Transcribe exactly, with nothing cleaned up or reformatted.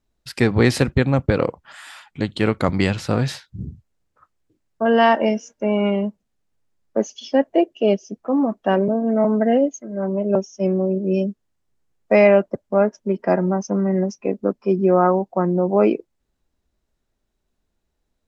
Es que voy a hacer pierna, pero le quiero cambiar, ¿sabes? Hola, este, pues fíjate que sí como tal los nombres no me los sé muy bien, pero te puedo explicar más o menos qué es lo que yo hago cuando voy.